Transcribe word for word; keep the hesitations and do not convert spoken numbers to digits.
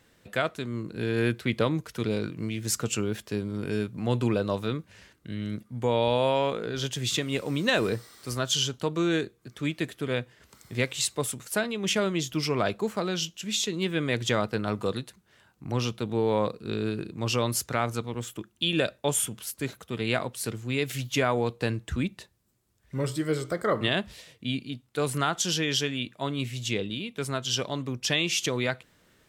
tym y, tweetom, które mi wyskoczyły w tym y, module nowym, y, bo rzeczywiście mnie ominęły. To znaczy, że to były tweety, które w jakiś sposób wcale nie musiały mieć dużo lajków, ale rzeczywiście nie wiem, jak działa ten algorytm. Może to było, y, może on sprawdza po prostu, ile osób z tych, które ja obserwuję, widziało ten tweet. Możliwe, że tak robi. Nie? I, I to znaczy, że jeżeli oni widzieli, to znaczy, że on był częścią jak